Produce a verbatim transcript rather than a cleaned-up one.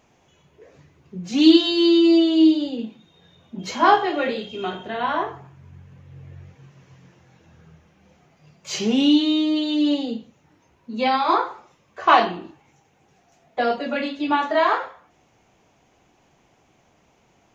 जी। झ पे बड़ी की मात्रा झी या खाली। ट पे बड़ी की मात्रा